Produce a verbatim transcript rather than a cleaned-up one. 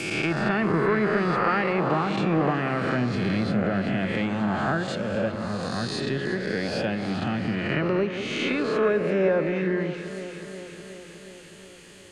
It's time for Forty Friends Friday, brought to you by our friends at the Mason Jar Cafe in the Arts, uh, Arts District. Very excited to be talking to Amberly. She was the uh,